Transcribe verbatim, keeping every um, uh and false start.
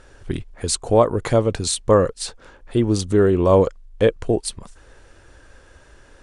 He has quite recovered his spirits. He was very low at Portsmouth.